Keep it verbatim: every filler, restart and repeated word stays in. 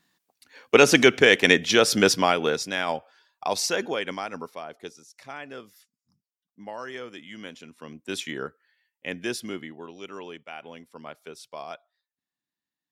But that's a good pick, and it just missed my list. Now, I'll segue to my number five because it's kind of Mario that you mentioned from this year and this movie were literally battling for my fifth spot.